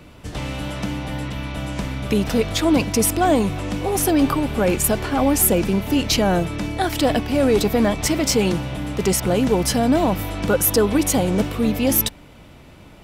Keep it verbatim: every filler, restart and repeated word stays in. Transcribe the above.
The Clicktronic display also incorporates a power-saving feature. After a period of inactivity, the display will turn off but still retain the previous